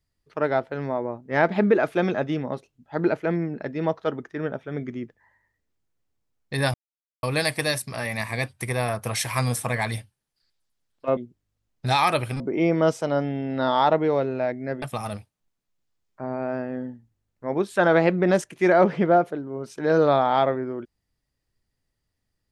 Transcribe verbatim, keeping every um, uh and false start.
نتفرج على الفيلم مع بعض. يعني انا بحب الافلام القديمه اصلا، بحب الافلام القديمه اكتر بكتير من الافلام الجديده. ايه ده؟ قول لنا كده اسم يعني حاجات كده ترشحها لنا نتفرج عليها. طب لا عربي، خلينا طب ايه مثلا، عربي ولا اجنبي؟ في العربي. آه... ما بص انا بحب ناس كتير قوي بقى في الممثلين العربي دول.